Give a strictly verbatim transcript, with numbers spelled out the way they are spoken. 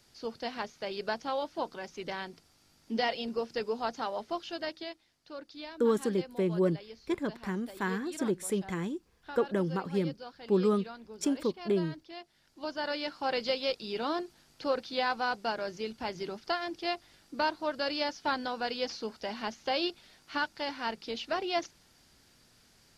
سوخت هسته‌ای به توافق رسیدند. در این گفتگوها توافق شده که Tour du lịch về nguồn kết hợp khám phá du lịch sinh thái, cộng đồng mạo hiểm, Pù Luông, chinh phục đỉnh. وزرای خارجه ایران، ترکیه و برازیل پذیرفتند که برخورداری از فناوری سوخت هسته‌ای حق هر کشوری است